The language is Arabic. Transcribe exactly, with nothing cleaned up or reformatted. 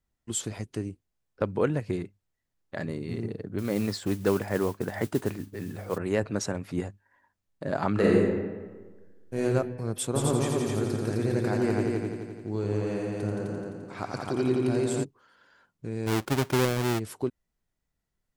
فلوس في الحتة دي. طب بقول لك ايه، يعني مم. بما ان السويد دولة حلوة وكده، حتة ال- الحريات مثلا فيها آه، عاملة ايه؟ هي لا، انا بصراحه بشوف ان حريه التغيير هناك عاليه جدا، وانت حقك تقول اللي انت عايزه. آه، وكده كده يعني في كل